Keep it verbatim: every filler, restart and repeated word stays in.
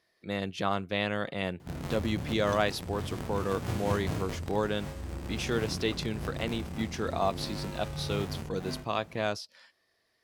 man John Vanner and W P R I sports reporter Maury Hirsch-Gordon. Be sure to stay tuned for any future off-season episodes for this podcast.